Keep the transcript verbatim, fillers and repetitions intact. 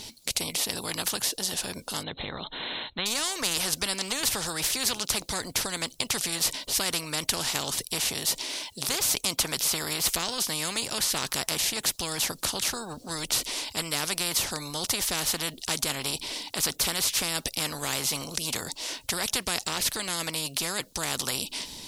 continue to say the word Netflix as if I'm on their payroll. Naomi has been in the news for her refusal to take part in tournament interviews, citing mental health issues. This intimate series follows Naomi Osaka as she explores her cultural roots and navigates her multifaceted identity as a tennis champ and rising leader. Directed by Oscar nominee Garrett Bradley,